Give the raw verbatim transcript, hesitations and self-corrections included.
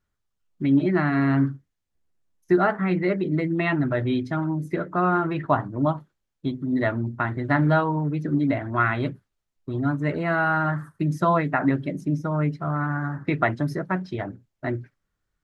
Mình nghĩ là sữa hay dễ bị lên men là bởi vì trong sữa có vi khuẩn đúng không? Thì để một khoảng thời gian lâu, ví dụ như để ngoài ấy, thì nó dễ ờ, sinh sôi, tạo điều kiện sinh sôi cho vi khuẩn trong sữa phát triển. Và